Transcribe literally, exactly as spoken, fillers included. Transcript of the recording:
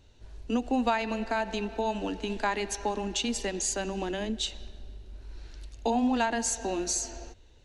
Nu cumva ai mâncat din pomul din care îți poruncisem să nu mănânci? Omul a răspuns: